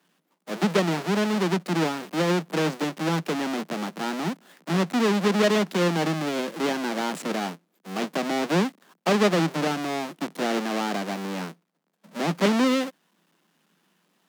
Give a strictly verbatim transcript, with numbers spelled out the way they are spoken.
Thutha nĩ ahũranĩire gĩturwa gĩa president wa Kenya maita matano na hatirĩ igeria rĩake ona rĩmwe rĩanagacĩra. Maita mothe augaga ithurano itiarĩ na waragania. Mwaka-inĩ